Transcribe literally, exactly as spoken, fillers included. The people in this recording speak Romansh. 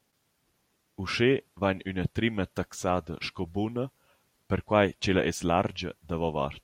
Uschè vain üna trimma taxada sco buna perquai ch'ella es largia davovart.